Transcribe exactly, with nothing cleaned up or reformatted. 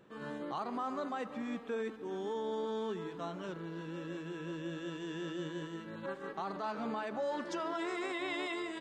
Арманым ай түйт ойғаңыр, ардағым ай болчу